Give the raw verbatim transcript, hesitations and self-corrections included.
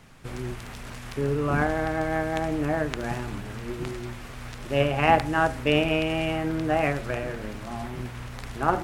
to learn their grammar. They had not been there very long, not